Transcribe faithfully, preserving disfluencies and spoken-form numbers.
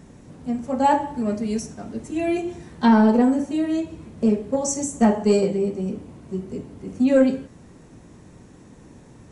And for that, we want to use grounded theory. Uh, grounded theory uh, poses that the, the, the, the, the theory